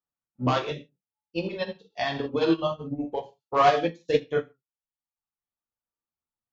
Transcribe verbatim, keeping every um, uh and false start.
by an eminent and well-known group of private sector